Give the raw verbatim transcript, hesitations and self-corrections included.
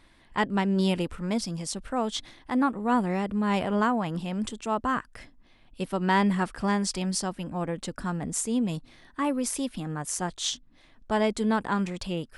at my merely permitting his approach, and not rather at my allowing him to draw back. If a man have cleansed himself in order to come and see me, I receive him as such. But I do not undertake